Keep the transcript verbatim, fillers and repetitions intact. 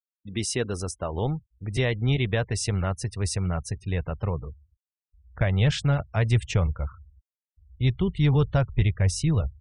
Беседа за столом, где одни ребята семнадцать-восемнадцать лет от роду. Конечно, о девчонках. И тут его так перекосило,